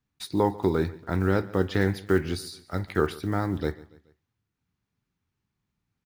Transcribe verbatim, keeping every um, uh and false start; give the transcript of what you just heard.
Locally and read by James Bridges and Kirsty Manley.